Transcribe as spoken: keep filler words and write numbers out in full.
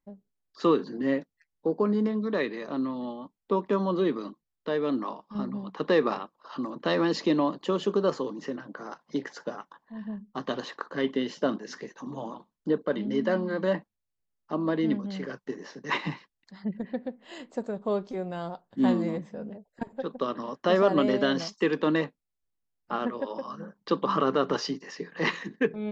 そうですね。ここにねんぐらいで、あの、東京も随分台湾の、あの、うんうん例えば、あの、台湾式の朝食出すお店なんか、いくつかうん新しく開店したんですけれども、やっぱうり値段がんね、あんまりうにも違んってですね、ちょっと高級なう感じでん、すよね。ちょっとあの、お台しゃ湾の値れな。段知ってるとね、あの、ちょっとうん腹立たしいですよね。う